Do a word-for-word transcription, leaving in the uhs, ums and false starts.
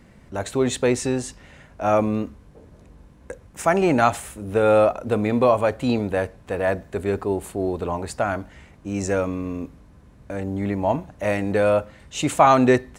like storage spaces. Um, funnily enough, the the member of our team that that had the vehicle for the longest time is um, a newly mom, and uh, she found it